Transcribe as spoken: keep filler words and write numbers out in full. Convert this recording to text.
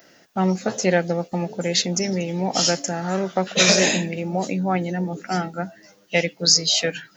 bamufatiraga bakamukoresha indi mirimo agataha ari uko akoze imirimo ihwanye n'amafaranga yari kuzishyura